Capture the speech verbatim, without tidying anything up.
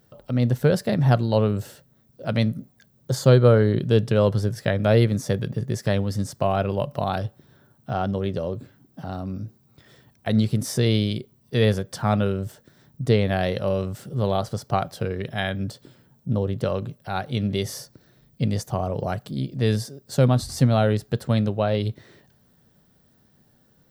I mean, the first game had a lot of, I mean, Asobo, the developers of this game, they even said that this game was inspired a lot by uh, Naughty Dog. Um, and you can see there's a ton of D N A of The Last of Us Part Two and Naughty Dog uh, in this in this title. Like, there's so much similarities between the way